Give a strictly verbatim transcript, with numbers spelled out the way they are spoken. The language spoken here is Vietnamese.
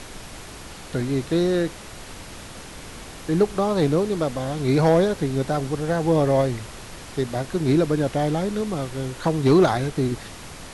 Tại vì cái cái lúc đó thì nếu như mà bà nghỉ hôi á, thì người ta cũng ra vừa rồi, thì bạn cứ nghĩ là bên nhà trai lấy, nếu mà không giữ lại thì